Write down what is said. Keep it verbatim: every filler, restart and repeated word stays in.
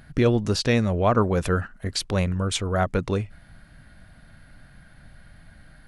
be able to stay in the water with her," explained Mercer rapidly.